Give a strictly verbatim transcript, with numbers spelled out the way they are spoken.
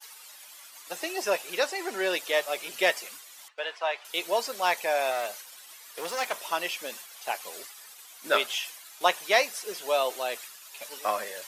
the thing is, like, he doesn't even really get, like, he gets him, but it's like, it wasn't like a, it wasn't like a punishment tackle, no. which, like, Yates as well, like, oh, yeah.